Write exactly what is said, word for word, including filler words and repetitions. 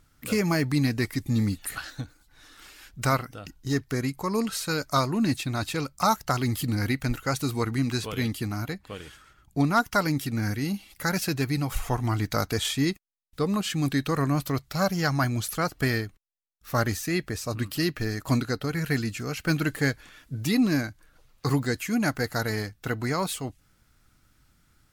că da. e mai bine decât nimic. Dar da. e pericolul să aluneci în acel act al închinării, pentru că astăzi vorbim despre Corect. închinare, Corect. un act al închinării care să devină o formalitate. Și Domnul și Mântuitorul nostru tare i-a mai mustrat pe farisei, pe saduchei, pe conducătorii religioși, pentru că din rugăciunea pe care trebuiau să o